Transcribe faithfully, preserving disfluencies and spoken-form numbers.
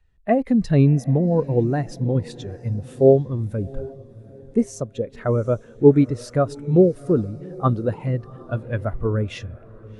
Air contains more or less moisture in the form of vapor. This subject, however, will be discussed more fully under the head of evaporation.